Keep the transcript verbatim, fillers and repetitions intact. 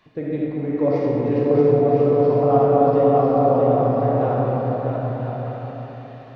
প্রত্যেকদিন খুবই কষ্ট, বিশেষ করে সকাল আটটা বাজে